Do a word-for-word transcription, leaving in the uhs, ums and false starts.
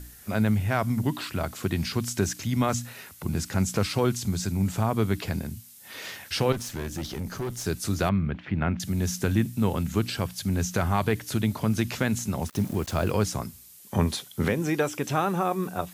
An einem herben Rückschlag für den Schutz des Klimas. Bundeskanzler Scholz müsse nun Farbe bekennen. Scholz will sich in Kürze zusammen mit Finanzminister Lindner und Wirtschaftsminister Habeck zu den Konsequenzen aus dem Urteil äußern. Und wenn sie das getan haben,